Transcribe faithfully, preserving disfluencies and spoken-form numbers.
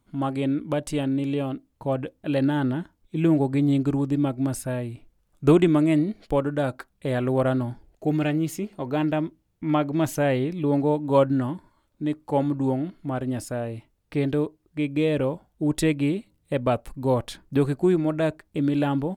magin Batian, Nilion kod Lenana, iluongo gi nying ruodhi mag Maasai. Dhoudi mang'eny pod odak e alworano. Kuom ranyisi, oganda mag Maasai luongo godno ni "kom duong' mar Nyasaye", kendo gigero utegi e bath got. Jo-Kikuyu modak e milambo